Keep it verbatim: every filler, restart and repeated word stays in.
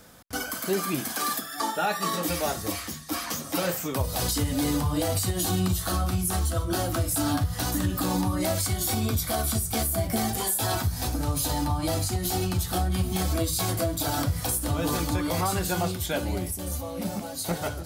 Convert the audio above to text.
To jest mit. Tak i proszę bardzo. To jest twój wokal. Ciebie moja księżniczko widzę ciągle we snach. Tylko moja księżniczka wszystkie sekrety zna. Proszę moja księżniczko, niech nie pryśnie ten czar. Bo jestem przekonany, że masz przebój.